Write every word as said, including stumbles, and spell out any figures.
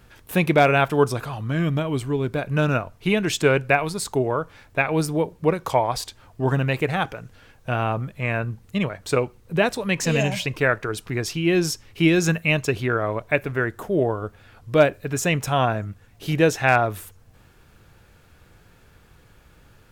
think about it afterwards like, oh man, that was really bad. No, no, no. He understood that was the score. That was what, what it cost. We're going to make it happen. Um, and anyway, so that's what makes him yeah. an interesting character, is because he is, he is an anti-hero at the very core, but at the same time, he does have